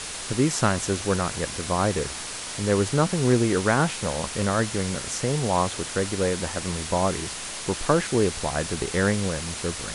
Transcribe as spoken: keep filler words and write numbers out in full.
For these sciences were not yet divided, and there was nothing really irrational in arguing that the same laws which regulated the heavenly bodies were partially applied to the erring limbs or brain.